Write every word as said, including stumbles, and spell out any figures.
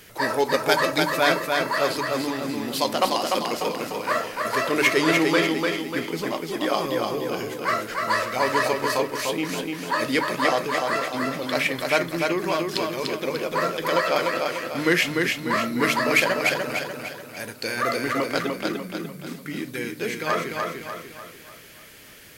Roda perto bem perto, não saltar a massa para fora. As azeitonas caíam no meio, e depois ela fazia os galgos ao passar por cima, ali apanhado, uma caixa em cara dos dois lados, eu trabalhava naquela caixa, mas, mas, mas, mas, mas era, mas era, mas era, era da mesma pedra das galgas.